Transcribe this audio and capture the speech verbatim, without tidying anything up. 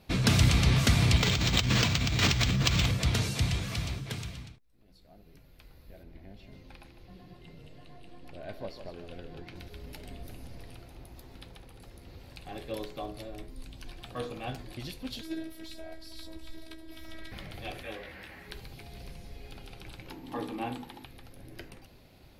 It's gotta be. Got a New Hampshire. The F L S is probably a better version. And it kills Dante. First man. He just puts it in for stacks. So yeah, kill. First man.